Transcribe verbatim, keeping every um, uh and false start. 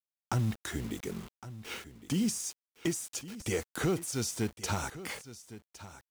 ankündigen. Dies ist der kürzeste Tag.